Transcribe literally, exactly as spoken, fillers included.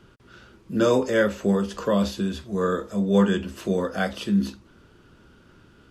No Air Force Crosses were awarded for actions